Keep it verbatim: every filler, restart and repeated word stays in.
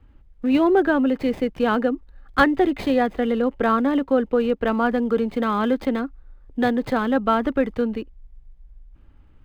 వ్యోమగాములు చేసే త్యాగం, అంతరిక్ష యాత్రలలో ప్రాణాలు కోల్పోయే ప్రమాదం గురించిన ఆలోచన నన్ను చాలా బాధపెడుతుంది.